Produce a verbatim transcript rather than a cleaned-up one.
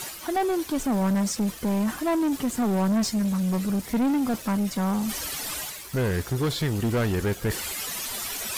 하나님께서 원하실 때 하나님께서 원하시는 방법으로 드리는 것 말이죠. 네, 그것이 우리가 예배 때